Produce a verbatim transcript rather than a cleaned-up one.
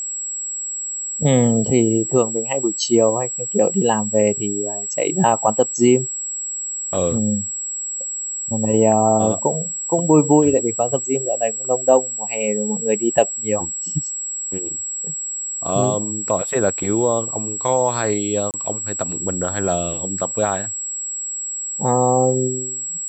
Ừ, thì thường mình hay buổi chiều hay cái kiểu đi làm về thì ờ, chạy ra quán tập gym. Ờ. Ừ. Mà này ờ, Ờ. cũng cũng vui vui tại vì quán tập gym dạo này cũng đông đông mùa hè rồi mọi người đi tập Ừ. nhiều. Ừ. Ờ, Ừ. tòa sẽ là kiểu ờ, ông có hay ờ, ông hay tập một mình rồi hay là ông tập với ai á? Ờ,